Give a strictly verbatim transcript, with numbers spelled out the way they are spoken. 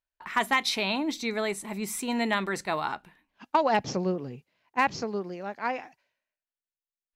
Has that changed? Do you really, have you seen the numbers go up? Oh, absolutely. Absolutely. Like I,